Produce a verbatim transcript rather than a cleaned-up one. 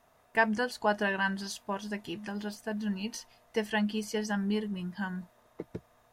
Cap dels quatre grans esports d'equip dels Estats Units té franquícies en Birmingham.